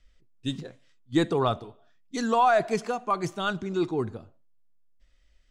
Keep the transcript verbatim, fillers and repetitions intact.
ٹھیک ہے, یہ توڑا. تو یہ لا ہے کس کا؟ پاکستان پینل کوڈ کا.